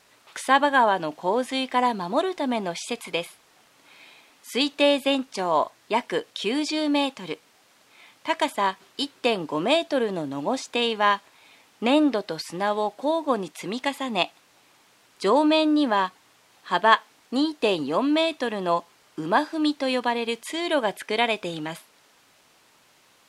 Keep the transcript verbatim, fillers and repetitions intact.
草場川の洪水から守るための施設です。推定全長約きゅうじゅうメートル、高さ いってんごメートルの野越堤は、粘土と砂を交互に積み重ね、上面には幅 にてんよんメートルの馬踏みと呼ばれる通路が作られています。